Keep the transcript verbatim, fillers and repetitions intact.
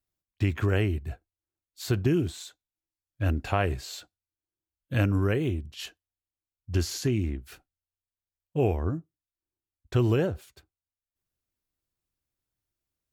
degrade, seduce, entice, enrage, deceive, or to lift.